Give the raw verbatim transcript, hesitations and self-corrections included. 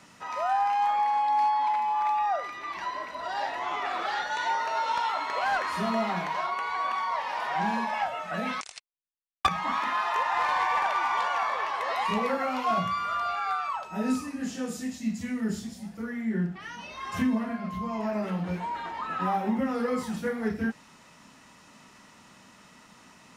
So, uh, I think, so we're, uh, I just need to show sixty-two or sixty-three or two hundred twelve, I don't know, but uh, we've been on the road since February third.